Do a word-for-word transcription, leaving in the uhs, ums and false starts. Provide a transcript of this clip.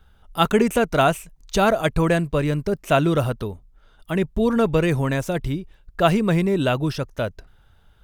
आकडीचा त्रास चार आठवड्यांपर्यंत चालू राहतो आणि पूर्ण बरे होण्यासाठी काही महिने लागू शकतात.